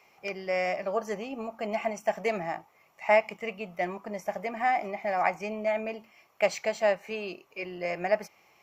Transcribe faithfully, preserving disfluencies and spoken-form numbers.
الغرزه دي ممكن ان احنا نستخدمها في حاجات كتير جدا. ممكن نستخدمها ان احنا لو عايزين نعمل كشكشه في الملابس